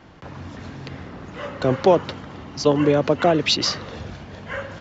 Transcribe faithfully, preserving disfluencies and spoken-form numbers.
компот зомби апокалипсис